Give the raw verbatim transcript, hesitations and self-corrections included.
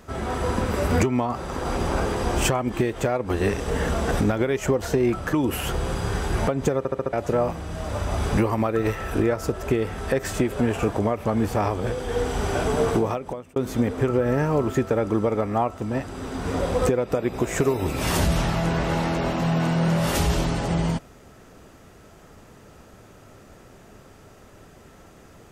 जुम्मा शाम के चार बजे नगरेश्वर से इक्लूस पंचरत्न यात्रा जो हमारे रियासत के एक्स चीफ मिनिस्टर कुमार स्वामी साहब है वो हर कॉन्स्टिट्यूंसी में फिर रहे हैं और उसी तरह गुलबर्गा नॉर्थ में तेरह तारीख को शुरू हुई।